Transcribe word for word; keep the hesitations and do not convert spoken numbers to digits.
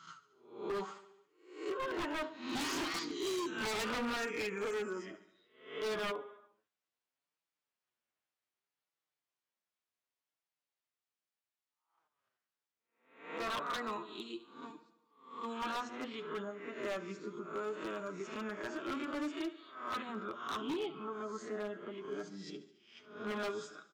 No más que cosas, pero pero bueno, y como las películas que te has visto tú todas te las has visto en la casa. Lo que pasa es que, por ejemplo, a mí no me gusta ir a ver películas en cine, no me gusta.